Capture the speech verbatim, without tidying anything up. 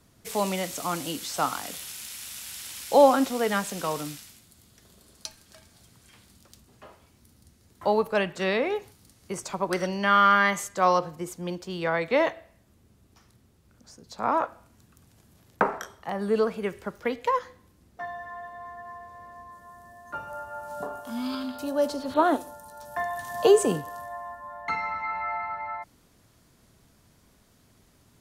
Four minutes on each side, or until they're nice and golden. All we've got to do is top it with a nice dollop of this minty yogurt across the top, a little hit of paprika, and a few wedges of lime. Easy.